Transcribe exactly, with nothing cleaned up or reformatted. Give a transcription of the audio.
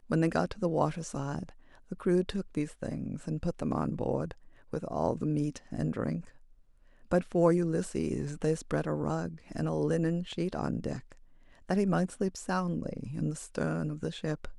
When they got to the waterside, the crew took these things and put them on board, with all the meat and drink. But for Ulysses they spread a rug and a linen sheet on deck, that he might sleep soundly in the stern of the ship.